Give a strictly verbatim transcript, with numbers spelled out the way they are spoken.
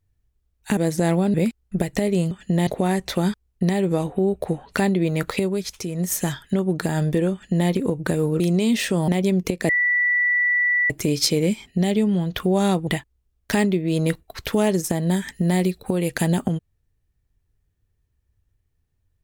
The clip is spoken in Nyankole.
Abazaarwa be batari nakwatwa naribahuuku kandi biine kuheebwa ekitiinisa n'obugambiro nari obugabe buriine enshonga nari emiteekateekere nari omuntu waabo kandi biine kutwarizana nari kworekana omu